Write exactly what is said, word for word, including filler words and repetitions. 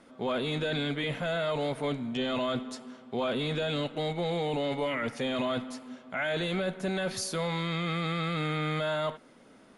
وإذا البحار فجرت وإذا القبور بعثرت علمت نفس ما